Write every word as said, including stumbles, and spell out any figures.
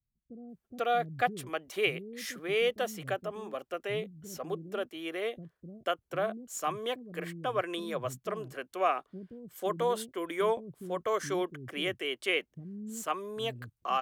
तत्र कच् मध्ये श्वेतसिकतं वर्तते समुद्रतीरे तत्र सम्यक् कृष्णवर्णीयवस्त्रं धृत्वा फोटोस्टुडियो फोटोशूट् क्रियते चेत् सम्यक्